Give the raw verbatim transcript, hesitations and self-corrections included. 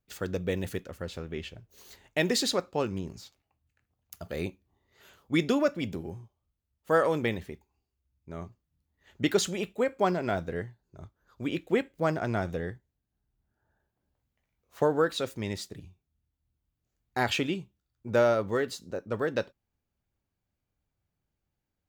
for the benefit of our salvation. And this is what Paul means. Okay? We do what we do for our own benefit. No? Because we equip one another, no? We equip one another for works of ministry. Actually, the words that the word that